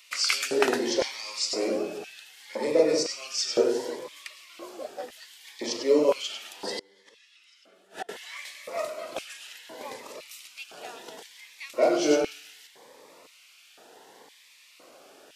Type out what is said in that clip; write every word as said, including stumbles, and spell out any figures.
Dankeschön.